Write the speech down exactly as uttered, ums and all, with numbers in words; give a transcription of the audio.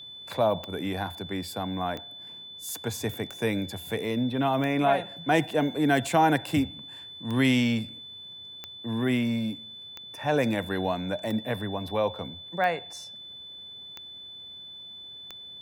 club that you have to be some like specific thing to fit in. Do you know what I mean? Like right. make um, you know, trying to keep re re telling everyone that everyone's welcome. Right.